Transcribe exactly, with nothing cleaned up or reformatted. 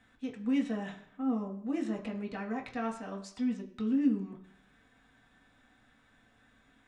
Yet whither, oh, whither can we direct ourselves through the gloom?